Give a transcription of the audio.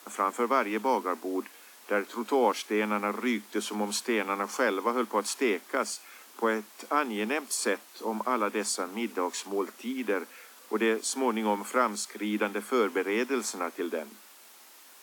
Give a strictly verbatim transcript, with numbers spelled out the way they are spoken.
framför varje bagarbord där trottoarstenarna rykte som om stenarna själva höll på att stekas på ett angenämt sätt om alla dessa middagsmåltider och de småningom framskridande förberedelserna till den.